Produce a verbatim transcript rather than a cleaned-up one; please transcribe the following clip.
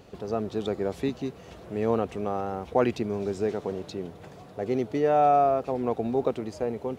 Tazama mchezo wa kirafiki, nimeona tuna quality imeongezeka kwenye timu. Lakini pia kama mnakumbuka tulisaini contract